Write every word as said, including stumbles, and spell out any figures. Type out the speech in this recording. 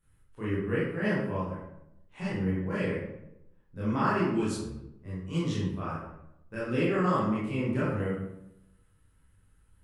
For your great-grandfather, Henry Ware, the mighty woodsman and Injun fighter that later on became governor